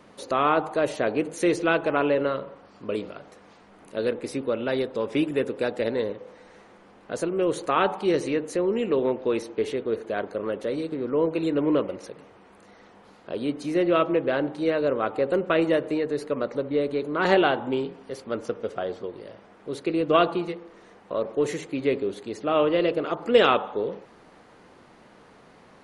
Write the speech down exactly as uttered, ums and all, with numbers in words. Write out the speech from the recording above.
उस्ताद का शागिर्द से इस्लाह करा लेना बड़ी बात है। अगर किसी को अल्लाह ये तौफीक दे तो क्या कहने हैं। असल में उस्ताद की हैसियत से उन्हीं लोगों को इस पेशे को इख्तियार करना चाहिए कि जो लोगों के लिए नमूना बन सके। ये चीज़ें जो आपने बयान की हैं अगर वाक़तन पाई जाती हैं तो इसका मतलब यह है कि एक नाहल आदमी इस मनसब पे फाइज हो गया है। उसके लिए दुआ कीजिए और कोशिश कीजिए कि उसकी इस्लाह हो जाए, लेकिन अपने आप को